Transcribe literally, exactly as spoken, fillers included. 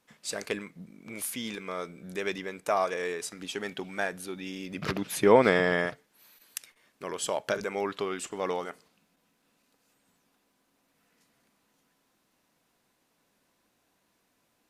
se anche il- un film deve diventare semplicemente un mezzo di, di produzione, non lo so, perde molto il suo valore.